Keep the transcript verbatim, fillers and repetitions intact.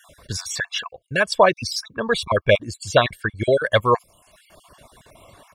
is essential. And that's why the Sleep Number smart bed is designed for your ever